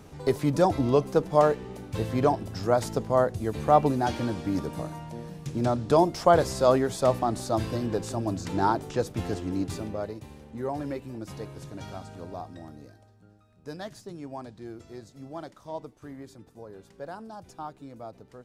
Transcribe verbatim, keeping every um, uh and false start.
If you don't look the part, if you don't dress the part, you're probably not going to be the part. You know, don't try to sell yourself on something that someone's not just because you need somebody. You're only making a mistake that's going to cost you a lot more in the end. The next thing you want to do is you want to call the previous employers, but I'm not talking about the person